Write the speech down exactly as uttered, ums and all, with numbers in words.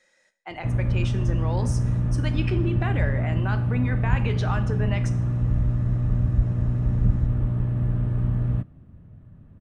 and expectations and roles so that you can be better and not bring your baggage onto the next